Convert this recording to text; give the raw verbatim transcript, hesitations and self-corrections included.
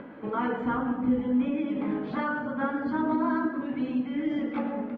Айтсам тіліме жақсыдан жаман көбейді.